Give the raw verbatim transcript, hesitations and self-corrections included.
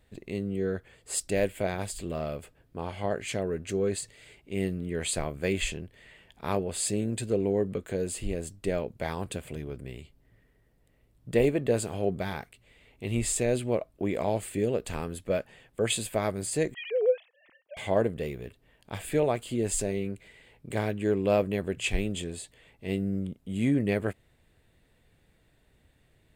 in your steadfast love. My heart shall rejoice in your salvation. I will sing to the Lord because he has dealt bountifully with me. David doesn't hold back, and he says what we all feel at times, but verses five and six, the heart of David. I feel like he is saying, God, your love never changes, and you never